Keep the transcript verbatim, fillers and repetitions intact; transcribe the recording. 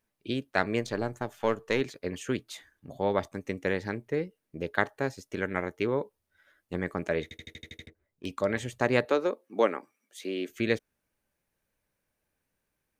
Y también se lanza Four Tales en Switch, un juego bastante interesante de cartas, estilo narrativo, ya me contaréis. Y con eso estaría todo. Bueno, si Phil